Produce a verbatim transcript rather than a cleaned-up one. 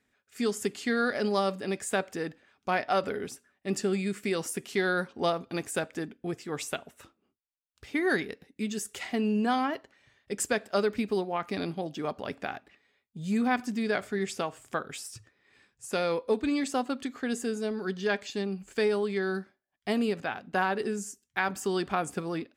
Feel secure and loved and accepted by others until you feel secure, loved, and accepted with yourself. Period. You just cannot expect other people to walk in and hold you up like that. You have to do that for yourself first. So opening yourself up to criticism, rejection, failure, any of that, that is absolutely positively